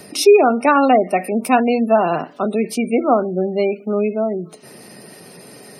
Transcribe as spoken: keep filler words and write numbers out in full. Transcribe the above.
Trio'n galed ac yn canu'n dda, ond wyt ti ddim ond yn ddeg mlwydd oed.